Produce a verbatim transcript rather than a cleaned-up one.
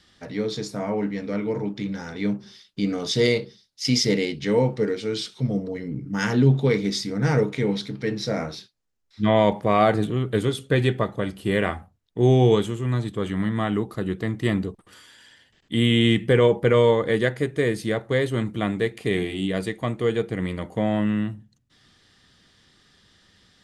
se estaba volviendo algo rutinario y no sé si seré yo, pero eso es como muy maluco de gestionar, ¿o qué? ¿Vos qué pensás? No, parce, eso, eso es pelle para cualquiera. Uh, eso es una situación muy maluca, yo te entiendo. Y, pero, pero ella qué te decía, pues, o en plan de qué, y hace cuánto ella terminó con.